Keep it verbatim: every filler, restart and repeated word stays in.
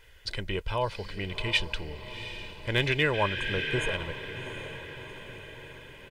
can be a powerful communication tool. An engineer wanted to make this animation.